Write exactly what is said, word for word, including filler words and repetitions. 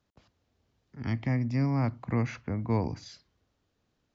а как дела крошка голос